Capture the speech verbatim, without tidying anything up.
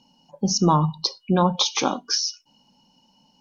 is marked "Not Drugs".